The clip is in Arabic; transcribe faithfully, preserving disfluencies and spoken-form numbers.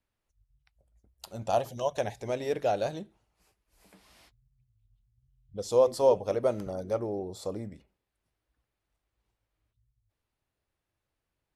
انت عارف ان هو كان احتمال يرجع الاهلي، بس هو اتصاب غالبا، جاله صليبي.